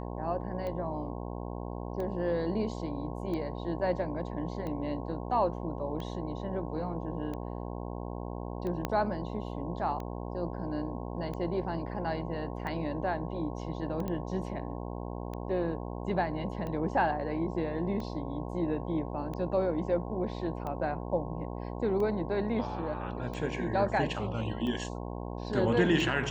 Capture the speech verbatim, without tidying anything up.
然后它那种就是历史遗迹也是在整个城市里面就到处都是，你甚至不用就是就是专门去寻找，就可能哪些地方你看到一些残垣断壁，其实都是之前就几百年前留下来的一些历史遗迹的地方，就都有一些故事藏在后面。就如果你对历史、啊、那确实比较感兴趣，非常的有意思。对，我对历史还是